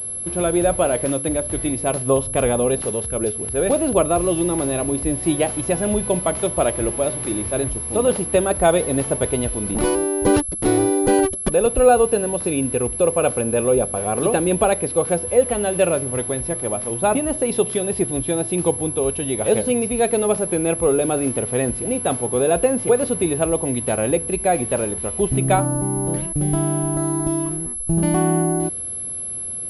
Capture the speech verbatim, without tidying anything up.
mucho la vida para que no tengas que utilizar dos cargadores o dos cables U S B. Puedes guardarlos de una manera muy sencilla y se hacen muy compactos para que lo puedas utilizar en su funda. Todo el sistema cabe en esta pequeña fundita. Del otro lado tenemos el interruptor para prenderlo y apagarlo, y también para que escojas el canal de radiofrecuencia que vas a usar. Tienes seis opciones y funciona cinco punto ocho gigahercios. Eso significa que no vas a tener problemas de interferencia, ni tampoco de latencia. Puedes utilizarlo con guitarra eléctrica, guitarra electroacústica,